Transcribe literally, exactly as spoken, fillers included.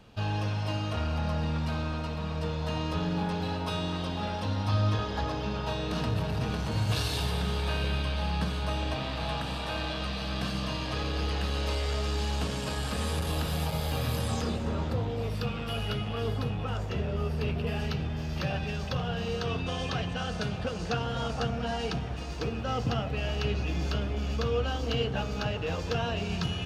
拍拼的心酸，无人会通来了解。